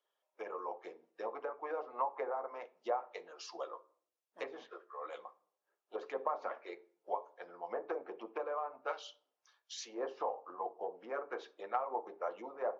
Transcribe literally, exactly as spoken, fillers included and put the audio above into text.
Pero lo que tengo que tener cuidado es no quedarme ya en el suelo. Ese es el problema. Entonces, ¿qué pasa? Que en el momento en que tú te levantas, si eso lo conviertes en algo que te ayude a